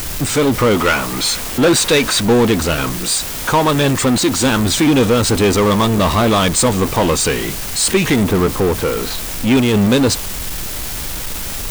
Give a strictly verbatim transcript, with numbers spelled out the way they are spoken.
Fill programs, low-stakes board exams, common entrance exams for universities are among the highlights of the policy. Speaking to reporters, Union Minister